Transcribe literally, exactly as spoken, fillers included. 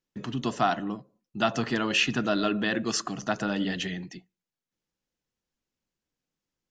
potuto farlo, dato che era uscita dall'albergo scortata dagli agenti.